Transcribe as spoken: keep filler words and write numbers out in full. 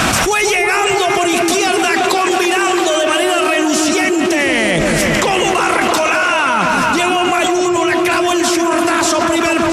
Fue llegando por izquierda, combinando de manera reluciente con Barcolá. Llegó Mayuno, le clavó el zurdazo, primer